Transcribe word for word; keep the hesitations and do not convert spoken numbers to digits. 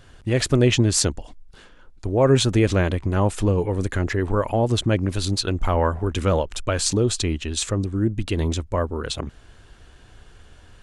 The explanation is simple. The waters of the Atlantic now flow over the country where all this magnificence and power were developed by slow stages from the rude beginnings of barbarism.